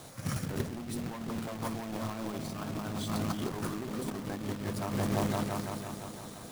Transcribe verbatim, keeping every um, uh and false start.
Highway sign last year over the